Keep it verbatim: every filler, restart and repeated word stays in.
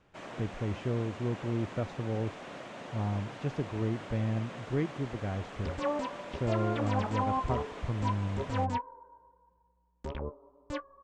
They play shows locally, festivals. Um, just a great band, great group of guys too. So uh, yeah, that's Park Per Million. Um,